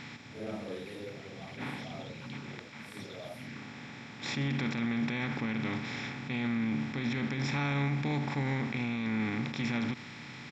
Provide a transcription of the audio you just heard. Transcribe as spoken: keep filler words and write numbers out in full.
Sí, totalmente de acuerdo. Em, pues yo he pensado un poco en quizás